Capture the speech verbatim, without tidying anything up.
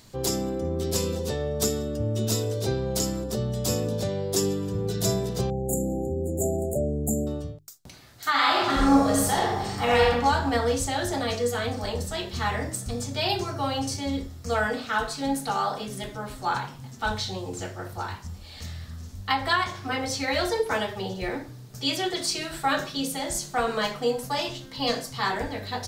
Hi, I'm Melissa. I write the blog Melly Sews and I design blank slate patterns, and today we're going to learn how to install a zipper fly, a functioning zipper fly. I've got my materials in front of me here. These are the two front pieces from my clean slate pants pattern. They're cut